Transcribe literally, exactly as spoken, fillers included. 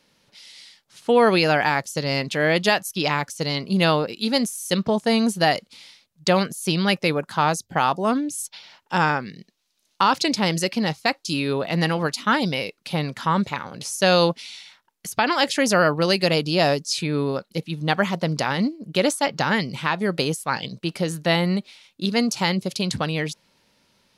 four-wheeler accident or a jet ski accident, you know, even simple things that don't seem like they would cause problems, um, oftentimes it can affect you, and then over time it can compound. So spinal x-rays are a really good idea to, if you've never had them done, get a set done, have your baseline, because then even ten, fifteen, twenty years